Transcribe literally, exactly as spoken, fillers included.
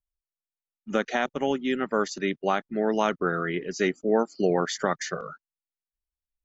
The Capital University Blackmore Library is a four-floor structure.